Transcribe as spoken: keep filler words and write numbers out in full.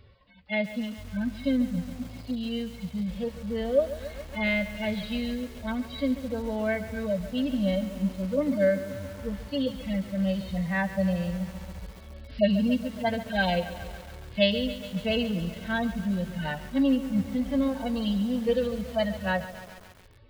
as he functions and speaks to you to do his will, and as you function to the Lord through obedience and surrender, you'll see a transformation happening. So you need to set aside days, daily, time to do a task. I mean, intentional, I mean, you literally set aside